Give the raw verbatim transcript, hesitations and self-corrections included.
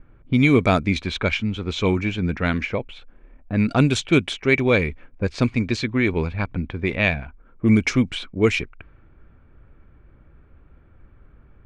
He knew about these discussions of the soldiers in the dram shops, and understood straight away that something disagreeable had happened to the heir, whom the troops worshipped.